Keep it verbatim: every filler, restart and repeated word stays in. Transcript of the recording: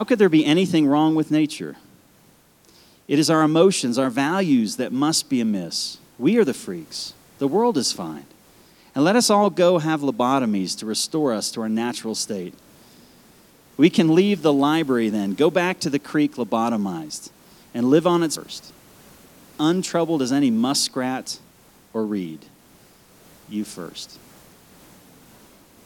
How could there be anything wrong with nature? It is our emotions, our values that must be amiss. We are the freaks. The world is fine. And let us all go have lobotomies to restore us to our natural state. We can leave the library then, go back to the creek lobotomized, and live on its first, untroubled as any muskrat or reed. You first.